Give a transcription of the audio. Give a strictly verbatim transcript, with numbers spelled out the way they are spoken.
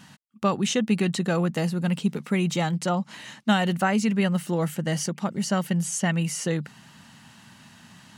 but we should be good to go with this. We're going to keep it pretty gentle. Now, I'd advise you to be on the floor for this, so pop yourself in semi-soup.